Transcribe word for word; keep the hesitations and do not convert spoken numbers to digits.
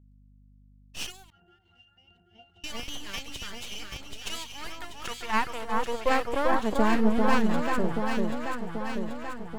રૂપિયા ત્રણ હજાર